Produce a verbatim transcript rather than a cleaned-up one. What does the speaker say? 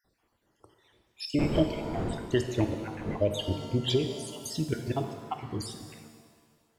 Si on comprend cette question d'intégration d'objets, ceci devient impossible.